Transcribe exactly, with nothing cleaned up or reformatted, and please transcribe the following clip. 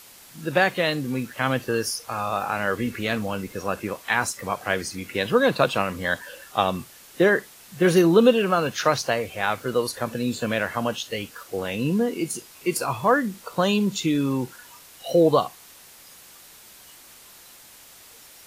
the back end, and we commented this uh, on our V P N one because a lot of people ask about privacy V P Ns. We're going to touch on them here. Um, there, there's a limited amount of trust I have for those companies, no matter how much they claim. It's it's a hard claim to hold up.